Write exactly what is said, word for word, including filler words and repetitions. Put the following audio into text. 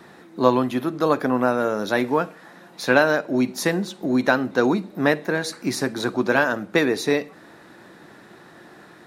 La longitud de la canonada de desaigüe serà de huit-cents huitanta-huit metres i s'executarà en P V C